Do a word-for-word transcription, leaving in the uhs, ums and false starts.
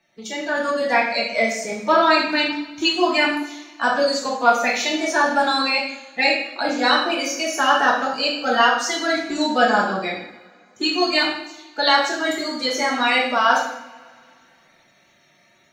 Mention कर दोगे that it is simple ointment. ठीक हो गया, आप लोग इसको परफेक्शन के साथ बनाओगे, राइट, और या फिर इसके साथ आप लोग एक कोलैप्सिबल ट्यूब बना दोगे। ठीक हो गया, कोलैप्सिबल ट्यूब जैसे हमारे पास